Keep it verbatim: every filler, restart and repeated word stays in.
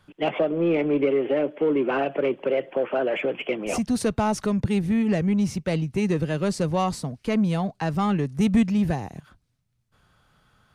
La famille a mis des réserves pour l'hiver pour être prête pour faire l'achat du camion. Si tout se passe comme prévu, la municipalité devrait recevoir son camion avant le début de l'hiver.